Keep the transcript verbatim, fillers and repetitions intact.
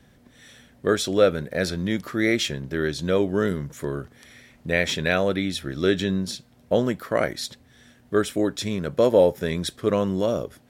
Verse eleven, as a new creation, there is no room for nationalities, religions, only Christ. Verse fourteen, above all things, put on love,